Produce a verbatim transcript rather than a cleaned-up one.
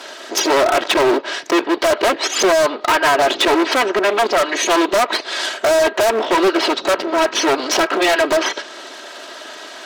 არჩეულ დეპუტატებს ან არ არჩეულს განმარტო მნიშვნელობა აქვს და მხოლოდ ესე ვთქვათ მათ საქმიანობას